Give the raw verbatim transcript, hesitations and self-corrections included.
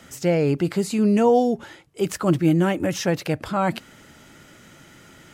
Stay, because you know it's going to be a nightmare to try to get parking.